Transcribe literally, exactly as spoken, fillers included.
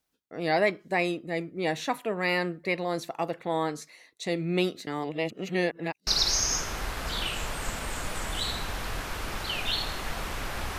you know, they, they, they you know, shuffle around deadlines for other clients to meet. You know,